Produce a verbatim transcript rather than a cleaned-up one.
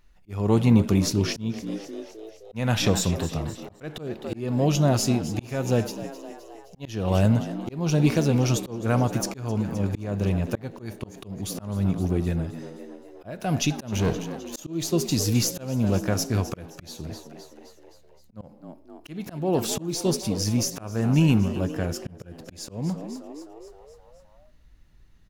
jeho rodinný príslušník. Nenašiel som to tam. Preto je možné asi vychádzať, nie že len, je možné vychádzať možno z toho gramatického vyjadrenia, tak ako je to v tom ustanovení uvedené. A ja tam čítam, že v súvislosti s vystavením lekárskeho predpisu. No, keby tam bolo v súvislosti s vystaveným lekárskym predpisom,